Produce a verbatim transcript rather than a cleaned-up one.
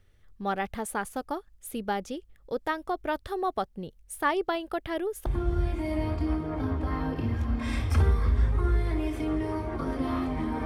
ମରାଠା ଶାସକ ଶିବାଜୀ ଓ ତାଙ୍କ ପ୍ରଥମ ପତ୍ନୀ ସାଇବାଈଙ୍କଠାରୁ